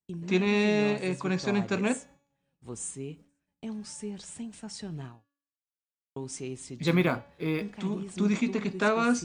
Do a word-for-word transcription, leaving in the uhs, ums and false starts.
e ¿Tiene eh, maravilhosas conexión a internet? vitórias. Você é um ser sensacional. Trouxe a esse Ya dia mira, um eh, tú, tú carisma dijiste que todo estabas